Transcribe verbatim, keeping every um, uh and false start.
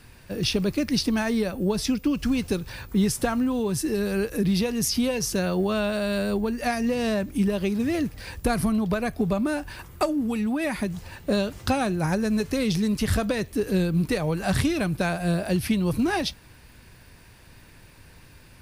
الشبكات الاجتماعية وسيرتو تويتر يستعملوه رجال السياسة والإعلام إلى غير ذلك. تعرفوا أنه باراك أوباما أول واحد قال على نتائج الانتخابات متاعه الأخيرة متاع ألفين واثناش